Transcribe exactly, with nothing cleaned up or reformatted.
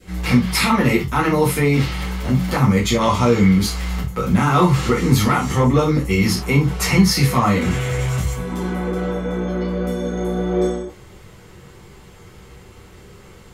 contaminate animal feed and damage our homes. But now, Britain's rat problem is intensifying.